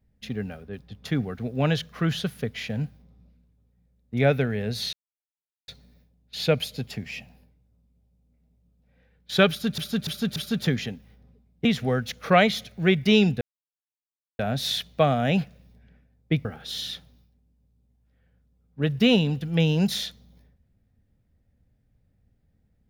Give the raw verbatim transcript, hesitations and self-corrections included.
you to know, the, the two words. One is crucifixion. The other is substitution. Substitution. These words, Christ redeemed us by becoming us. Redeemed means